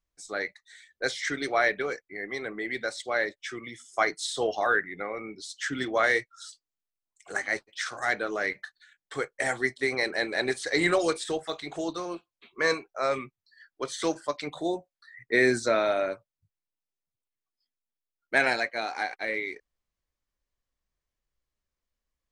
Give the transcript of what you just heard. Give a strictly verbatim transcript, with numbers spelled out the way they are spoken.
It's like, that's truly why I do it. You know what I mean? And maybe that's why I truly fight so hard, you know, and it's truly why, like, I try to, like, put everything, and, and, and it's, and you know what's so fucking cool, though, man? Um, what's so fucking cool is, uh, man, I, like, uh, I, I,